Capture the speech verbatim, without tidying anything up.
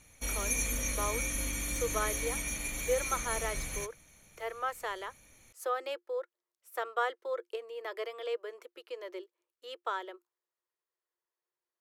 ഖോൻ, ബൗദ്, സുബാല്യ, ബിർ മഹാരാജ്പൂർ, ധർമാസാല, സോനെപൂർ, സംബാൽപൂർ എന്നീ നഗരങ്ങളെ ബന്ധിപ്പിക്കുന്നതിൽ ഈ പാലം